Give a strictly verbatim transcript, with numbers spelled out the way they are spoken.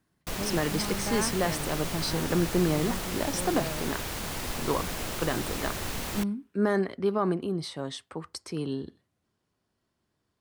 som hade dyslexi, så läste jag väl kanske de lite mer lättlästa böckerna då, på den tiden. Mm. Men det var min inkörsport till